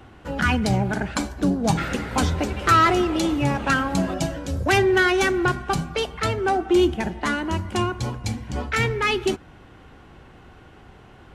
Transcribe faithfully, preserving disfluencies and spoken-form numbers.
I never have to walk because they carry me around. When I am a puppy, I'm no bigger than a cat. And I get